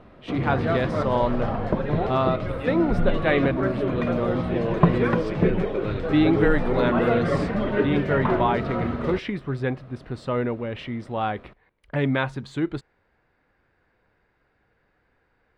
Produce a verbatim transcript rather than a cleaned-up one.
She has guests on uh, things that Dame Edna is really known for is being very glamorous, being very biting, and because she's presented this persona where she's like a massive superstar,